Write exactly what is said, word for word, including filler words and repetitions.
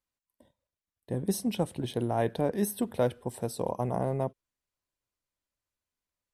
Der wissenschaftliche Leiter ist zugleich Professor an einer